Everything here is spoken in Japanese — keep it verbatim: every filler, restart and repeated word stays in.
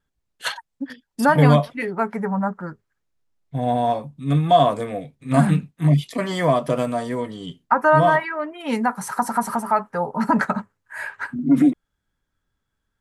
何を着それは、るわけでもなく、ああ、なまあでも、うん。なん、まあ、人には当たらないように当たらないは、ように、なんかサカサカサカサカって、なんか